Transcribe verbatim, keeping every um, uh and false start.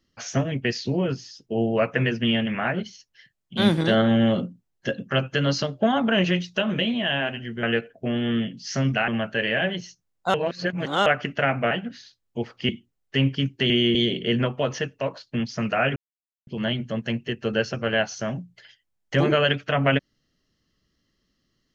ação em pessoas ou até mesmo em animais. Uhum. Então, para ter noção quão abrangente também é a área de biologia com sandálios materiais, eu gosto de Ah, falar que trabalhos, porque tem que ter, ele não pode ser tóxico como sandália, né? Então tem que ter toda essa avaliação. Tem uma tu? galera que trabalha